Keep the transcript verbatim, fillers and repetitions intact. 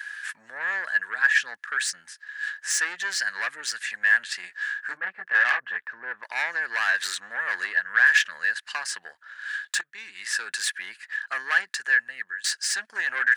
moral and rational persons, sages and lovers of humanity, who make it their object to live all their lives as morally and rationally as possible, to be, so to speak, a light to their neighbors simply in order